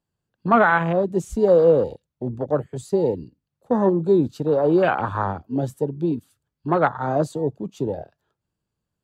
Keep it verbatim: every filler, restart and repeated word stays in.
magaca hay'adda C I A uu boqor Xuseen ku howlgeli jiray ayaa ahaa Master Beef, magacaas oo ku jira